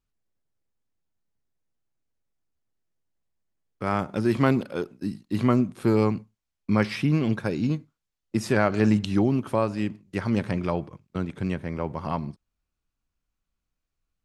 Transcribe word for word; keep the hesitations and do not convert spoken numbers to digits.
Ja, also ich meine, äh, ich meine, für Maschinen und K I ist ja Religion quasi, die haben ja keinen Glaube, ne? Die können ja keinen Glaube haben.